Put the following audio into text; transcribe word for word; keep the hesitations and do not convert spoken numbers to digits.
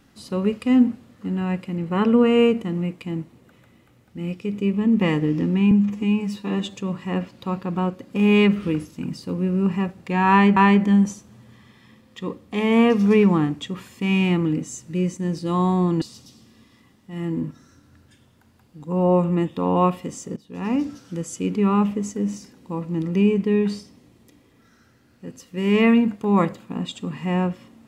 So we can, you know, I can evaluate and we can make it even better. The main thing is for us to have talk about everything. So we will have guide, guidance to everyone, to families, business owners, and government offices, right? The city offices, government leaders. It's very important for us to have